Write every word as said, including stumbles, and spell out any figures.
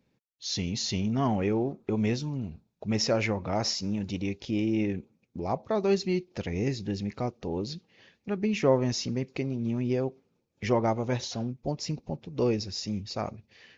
Sim, sim, não, eu, eu mesmo comecei a jogar assim, eu diria que lá para dois mil e treze, dois mil e quatorze, era bem jovem assim, bem pequenininho, e eu jogava a versão um ponto cinco ponto dois assim, sabe?